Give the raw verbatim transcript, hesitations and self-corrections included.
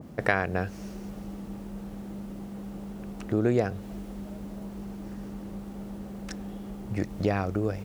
อาการนะรู้หรือยังหยุดยาวด้วย